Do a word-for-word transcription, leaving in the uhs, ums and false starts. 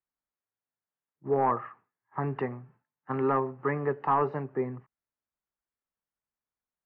War, hunting, and love bring a thousand painful